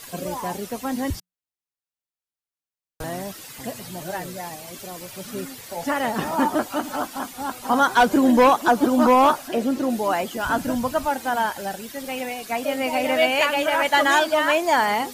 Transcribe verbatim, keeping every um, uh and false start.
Rita, Rita quando és molt gran ja, eh? Trobo que sí. Sara! Home, el trombó, el trombó és un trombó, eh, això. El trombó que porta la, la Rita és gairebé, gairebé, gairebé, gairebé tan alt com ella, eh?